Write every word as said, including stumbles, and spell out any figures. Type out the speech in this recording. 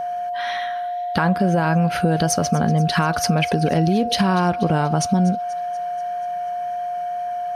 Danke sagen für das, was man an dem Tag zum Beispiel so erlebt hat oder was man